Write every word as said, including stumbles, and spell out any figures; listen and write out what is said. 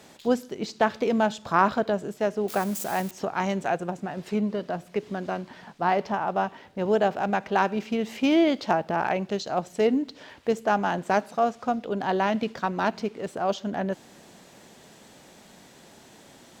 wusste, ich dachte immer, Sprache, das ist ja so ganz eins zu eins, also was man empfindet, das gibt man dann weiter, aber mir wurde auf einmal klar, wie viel Filter da eigentlich auch sind, bis da mal ein Satz rauskommt und allein die Grammatik ist auch schon eine